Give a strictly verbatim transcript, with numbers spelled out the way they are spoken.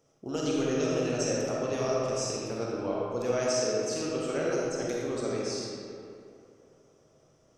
Una di quelle donne della setta poteva anche essere in casa tua, poteva essere persino tua sorella senza che tu lo sapessi.